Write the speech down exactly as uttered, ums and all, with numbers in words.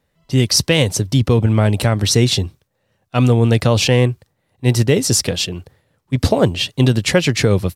to the expanse of deep, open-minded conversation. I'm the one they call Shane, and in today's discussion, we plunge into the treasure trove of